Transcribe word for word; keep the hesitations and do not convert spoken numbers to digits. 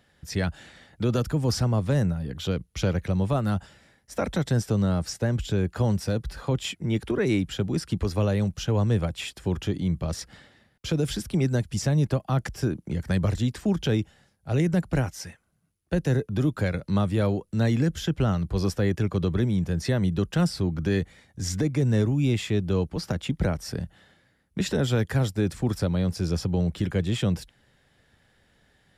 Dodatkowo sama wena, jakże przereklamowana, starcza często na wstęp czy koncept, choć niektóre jej przebłyski pozwalają przełamywać twórczy impas. Przede wszystkim jednak pisanie to akt jak najbardziej twórczej, ale jednak pracy. Peter Drucker mawiał: najlepszy plan pozostaje tylko dobrymi intencjami do czasu, gdy zdegeneruje się do postaci pracy. Myślę, że każdy twórca mający za sobą kilkadziesiąt